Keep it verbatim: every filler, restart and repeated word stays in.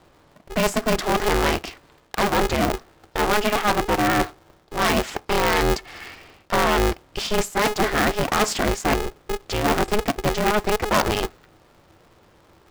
basically told him, like, I loved you. I want you to have a better life. And um, he said to her, he asked her, he said, do you ever think, did you ever think about me?